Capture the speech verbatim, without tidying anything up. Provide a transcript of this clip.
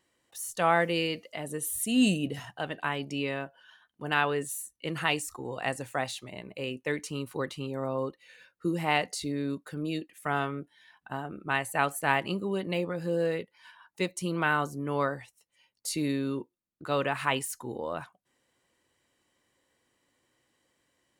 started as a seed of an idea when I was in high school as a freshman, a thirteen, fourteen-year-old who had to commute from um, my Southside Inglewood neighborhood fifteen miles north to go to high school.